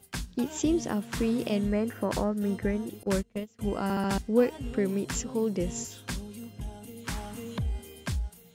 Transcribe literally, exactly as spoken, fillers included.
It seems are free and meant for all migrant workers who are work permit holders.